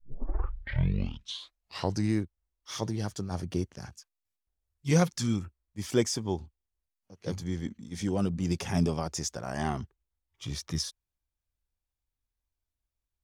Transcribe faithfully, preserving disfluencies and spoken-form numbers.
How do you how do you have to navigate that? You have to be flexible. Okay. You have to be, if you want to be the kind of artist that I am, just this